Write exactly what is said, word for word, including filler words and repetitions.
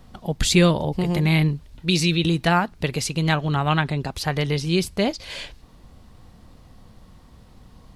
opció o que mm-hmm. tenen visibilitat, perquè sí que hi ha alguna dona que encapçala les llistes,